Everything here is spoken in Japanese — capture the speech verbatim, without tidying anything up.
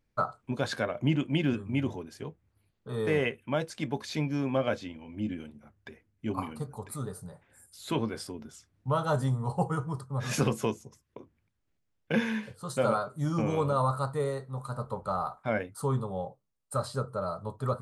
あ、昔から見る、見る、見るうん。方ですよ。ええ。で、毎月ボクシングマガジンを見るようになって、読むあ、結構ようになって。通ですね。そうです、そうです。マガジンを読むとなると。そうそうそうそう。そしただから、ら、有望なうん。若手の方とか、はい。そういうのも雑誌だったら載ってるわけ